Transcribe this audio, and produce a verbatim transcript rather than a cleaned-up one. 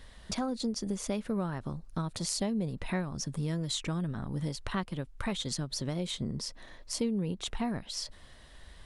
Intelligence of the safe arrival, after so many perils of the young astronomer with his packet of precious observations, soon reached Paris.